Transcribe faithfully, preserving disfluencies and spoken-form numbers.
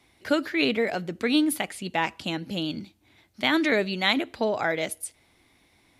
co-creator of the Bringing Sexy Back campaign, founder of United Pole Artists,